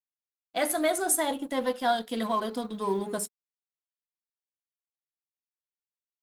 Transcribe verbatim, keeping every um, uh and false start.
Essa mesma série que teve aquela, aquele rolê todo do Lucas